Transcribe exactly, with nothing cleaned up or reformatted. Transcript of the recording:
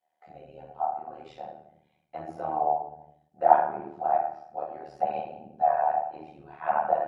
Canadian population. And so that reflects what you're saying, that if you have that